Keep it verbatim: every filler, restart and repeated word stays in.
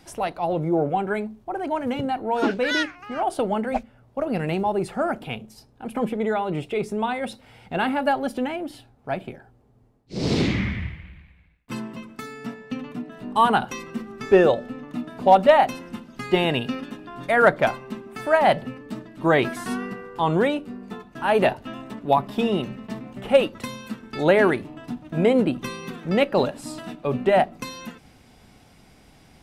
It's like all of you are wondering, what are they going to name that royal baby? You're also wondering, what are we going to name all these hurricanes? I'm Storm Team Meteorologist Jason Myers, and I have that list of names right here. Anna, Bill, Claudette, Danny, Erica, Fred, Grace, Henri, Ida, Joaquin, Kate, Larry, Mindy, Nicholas, Odette,